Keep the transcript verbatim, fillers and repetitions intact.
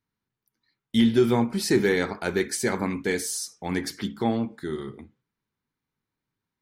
Il devint plus sévère avec Cervantes en expliquant que